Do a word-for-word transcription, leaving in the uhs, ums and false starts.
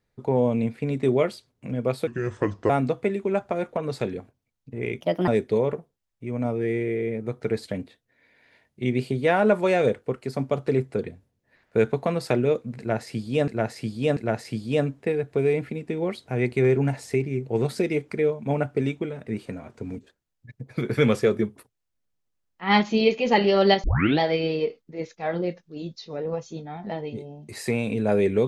con Infinity Wars, me pasó que me faltaban dos películas para ver cuando salió. Eh, Quédate una una. de Thor y una de Doctor Strange. Y dije, ya las voy a ver porque son parte de la historia. Pero después cuando salió la siguiente, la siguiente, la siguiente después de Infinity Wars, había que ver una serie, o dos series creo, más unas películas. Y dije, no, esto es mucho. Es demasiado tiempo. Ah, sí, es que salió la, la de, de Scarlet Witch o algo así, ¿no? La Y, de... sí, y la de Loki.